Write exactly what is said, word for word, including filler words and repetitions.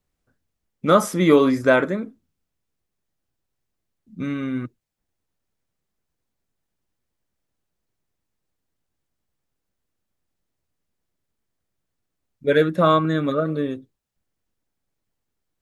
Nasıl bir yol izlerdin? Hmm, görevi tamamlayamadan değil.